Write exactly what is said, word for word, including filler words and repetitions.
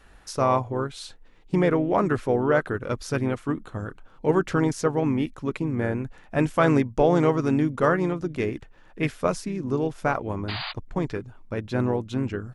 Sawhorse. He made a wonderful record upsetting a fruit cart, overturning several meek-looking men, and finally bowling over the new guardian of the gate, a fussy little fat woman appointed by General Ginger.